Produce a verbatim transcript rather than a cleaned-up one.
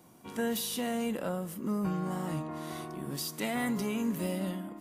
The shade of moonlight, you were standing there